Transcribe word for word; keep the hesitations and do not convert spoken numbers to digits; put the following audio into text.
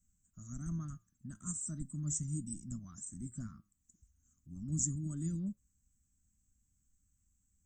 gharama na athari kwa mashahidi na waathirika. Uamuzi huo leo